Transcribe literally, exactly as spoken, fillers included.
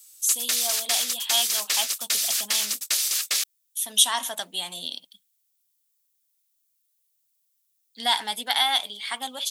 نفسية ولا أي حاجة وحياتكم هتبقى تمام. فمش عارفة طب يعني لأ، ما دي بقى الحاجة الوحشة